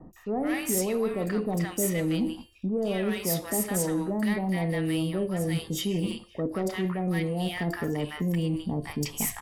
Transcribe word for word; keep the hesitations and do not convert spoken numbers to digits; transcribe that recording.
Rais Yoweri Kaguta Museveni ndiye rais wa sasa wa Uganda na ameiongoza nchi hii kwa takriban miaka thelathini na tisa.